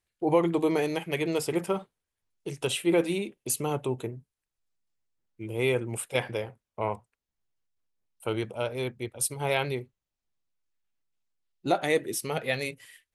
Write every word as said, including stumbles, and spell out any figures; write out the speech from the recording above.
وبرضه بما ان احنا جبنا سيرتها، التشفيرة دي اسمها توكن، اللي هي المفتاح ده يعني. اه. فبيبقى ايه، بيبقى اسمها يعني. لا، هي باسمها يعني.